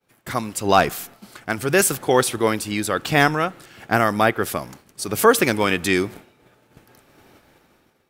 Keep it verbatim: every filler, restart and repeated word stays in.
come to life. And for this, of course, we're going to use our camera and our microphone. So the first thing I'm going to do